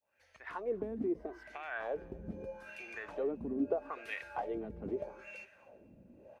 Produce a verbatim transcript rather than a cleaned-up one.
The hummingbird is inspired in the yoga kurunta from the Iyengar tradition.